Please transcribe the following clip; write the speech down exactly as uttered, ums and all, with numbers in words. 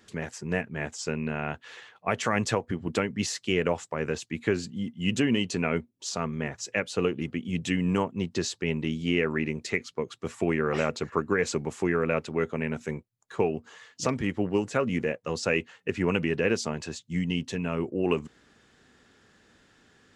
maths and that maths. And uh, I try and tell people, don't be scared off by this, because you, you do need to know some maths, absolutely, but you do not need to spend a year reading textbooks before you're allowed to progress or before you're allowed to work on anything cool. Some people will tell you that. They'll say, if you want to be a data scientist, you need to know all of